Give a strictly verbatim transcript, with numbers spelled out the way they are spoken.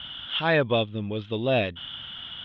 High above them was the lead.